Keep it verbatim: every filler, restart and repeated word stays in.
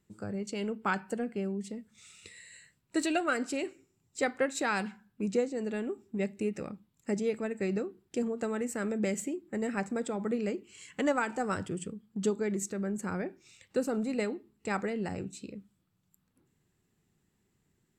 કરે છે, એનું પાત્ર કેવું છે. તો ચલો વાંચીએ ચેપ્ટર ચાર વિજયચંદ્રનું વ્યક્તિત્વ. હજી એકવાર કહી દઉં કે હું તમારી સામે બેસી અને હાથમાં ચોપડી લઈ અને વાર્તા વાંચું છું. જો કોઈ ડિસ્ટર્બન્સ આવે તો સમજી લેવું કે આપણે લાઈવ છીએ.